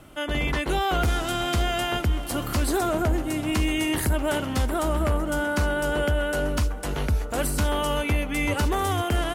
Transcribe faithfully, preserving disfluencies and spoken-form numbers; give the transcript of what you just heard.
همه نگارم تو کجایی خبر ندارم، هر سایه بی امانم